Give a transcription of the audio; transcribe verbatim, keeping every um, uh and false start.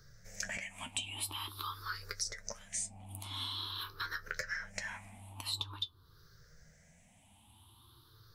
I didn't want to use the headphone mic, it's too close. And that would come out, um, there's too much.